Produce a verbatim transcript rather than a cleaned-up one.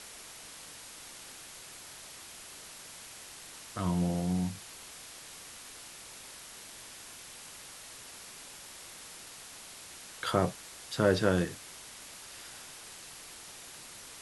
อ๋อครับใช่ใช่